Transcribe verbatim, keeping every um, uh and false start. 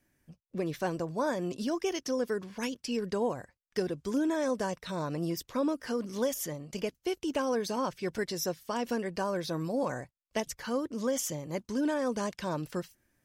When you find the one, you'll get it delivered right to your door. Go to Blue Nile dot com and use promo code LISTEN to get fifty dollars off your purchase of five hundred dollars or more. That's code LISTEN at Blue Nile dot com for